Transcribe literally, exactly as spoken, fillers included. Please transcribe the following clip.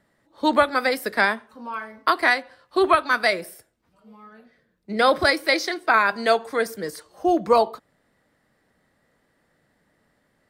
Who broke my vase, Sakai? Kamari. Okay. Who broke my vase? Kamari. No PlayStation five, no Christmas. Who broke